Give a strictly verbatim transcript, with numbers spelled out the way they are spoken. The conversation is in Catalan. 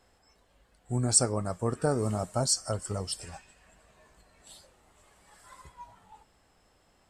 Una segona porta dóna pas al claustre.